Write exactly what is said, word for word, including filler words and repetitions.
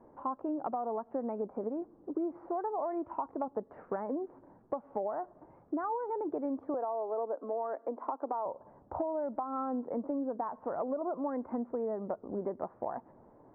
Talking about electronegativity, we sort of already talked about the trends before. Now we're going to get into it all a little bit more and talk about polar bonds and things of that sort a little bit more intensely than we did before.